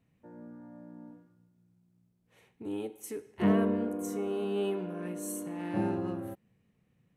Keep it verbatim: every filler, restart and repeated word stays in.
Need to empty myself.